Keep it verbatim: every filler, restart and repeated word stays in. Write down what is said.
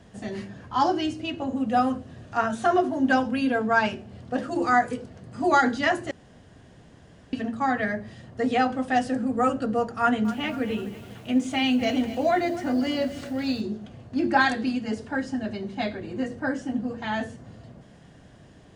And all of these people who don't, uh, some of whom don't read or write, but who are, who are just as Stephen Carter, the Yale professor who wrote the book on integrity, in saying that in order to live free, you got to be this person of integrity, this person who has